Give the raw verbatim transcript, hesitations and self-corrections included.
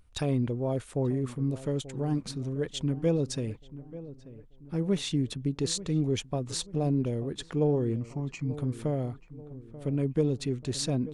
obtained a wife for you from the first ranks of the rich nobility. I wish you to be distinguished by the splendor which glory and fortune confer, for nobility of descent